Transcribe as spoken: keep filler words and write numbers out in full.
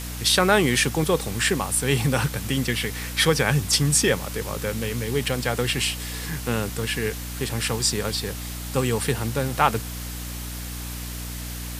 相当于是工作同事嘛，所以呢，肯定就是说起来很亲切嘛，对吧？对，每每位专家都是，嗯、呃，都是非常熟悉，而且都有非常大的